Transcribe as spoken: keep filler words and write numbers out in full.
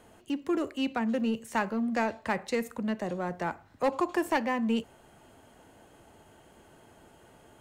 ఇప్పుడు ఈ పండుని సగంగా కట్ చేసుకున్న తర్వాత ఒక్కొక్క సగాన్ని